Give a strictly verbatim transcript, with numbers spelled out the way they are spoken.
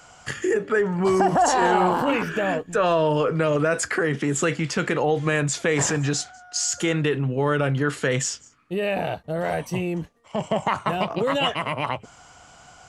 They moved too. Please don't. Oh, no, that's creepy. It's like you took an old man's face and just skinned it and wore it on your face. Yeah. All right, team. No, we're not.